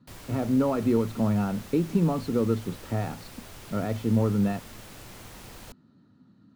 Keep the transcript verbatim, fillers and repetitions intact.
have no idea what's going on. eighteen months ago this was passed, or actually more than that.